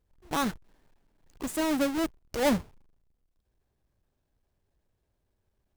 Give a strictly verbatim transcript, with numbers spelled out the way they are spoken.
Ah, se on se juttu.